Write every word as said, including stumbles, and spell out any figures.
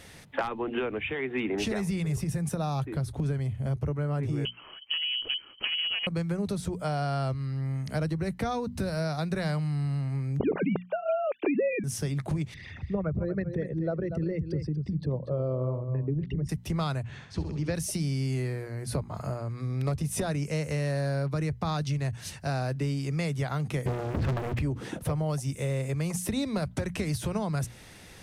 Ciao, buongiorno, Ceresini. Ceresini, sì, senza la H, sì. Scusami, eh, problema sì, di... Benvenuto su uh, Radio Blackout. uh, Andrea è un... il cui nome probabilmente l'avrete letto e sentito uh, nelle ultime settimane su diversi eh, insomma um, notiziari e eh, varie pagine uh, dei media, anche insomma, i più famosi e, e mainstream, perché il suo nome